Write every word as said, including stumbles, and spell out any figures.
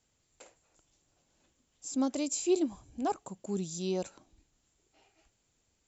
смотреть фильм наркокурьер